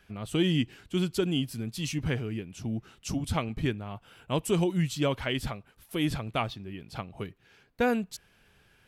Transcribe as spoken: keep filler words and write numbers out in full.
那所以就是珍妮只能继续配合演出、出唱片啊，然后最后预计要开一场非常大型的演唱会。但